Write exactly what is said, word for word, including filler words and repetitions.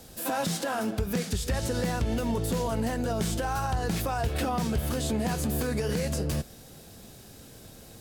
Verstand bewegte Städte, lärmende Motoren, Hände aus Stahl. Qual kommen mit frischen Herzen für Geräte.